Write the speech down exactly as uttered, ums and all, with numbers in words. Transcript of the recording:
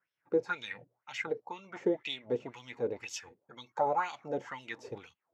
পেছনে আসলে কোন বিষয়টি বেশি ভূমিকা রেখেছে এবং কারা আপনার সঙ্গে ছিল?